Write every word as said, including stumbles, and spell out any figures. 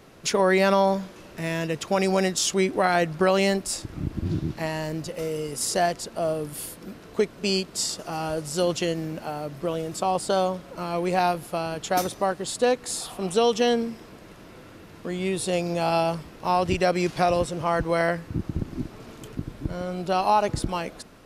Oriental and a twenty-one inch Sweet Ride Brilliant and a set of Quick Beat uh, Zildjian uh, Brilliants also. Uh, we have uh, Travis Barker sticks from Zildjian. We're using uh, all D W pedals and hardware, and uh, Audix mics.